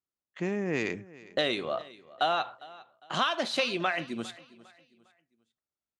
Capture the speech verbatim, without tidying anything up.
أوكي. أيوه. آآ هذا الشيء ما عندي مشكلة.